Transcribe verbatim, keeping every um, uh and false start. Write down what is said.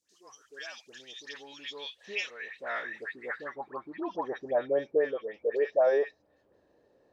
El Ministerio Público cierre esta investigación con prontitud, porque finalmente lo que interesa es